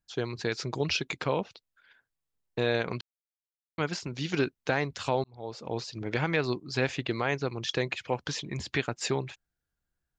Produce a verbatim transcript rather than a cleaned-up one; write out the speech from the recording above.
So, wir haben uns ja jetzt ein Grundstück gekauft. Äh, und mal wissen, wie würde dein Traumhaus aussehen? Weil wir haben ja so sehr viel gemeinsam und ich denke, ich brauche ein bisschen Inspiration.